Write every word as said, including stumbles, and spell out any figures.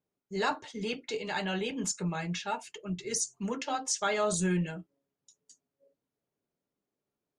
Lapp lebt in einer Lebensgemeinschaft und ist Mutter zweier Söhne.